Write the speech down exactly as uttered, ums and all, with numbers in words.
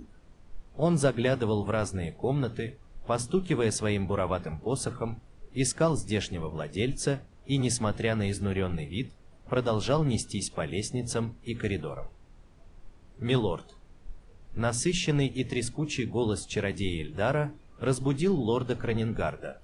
Он заглядывал в разные комнаты, постукивая своим буроватым посохом, искал здешнего владельца и, несмотря на изнуренный вид, продолжал нестись по лестницам и коридорам. «Милорд». Насыщенный и трескучий голос чародея Эльдара разбудил лорда Кронингарда.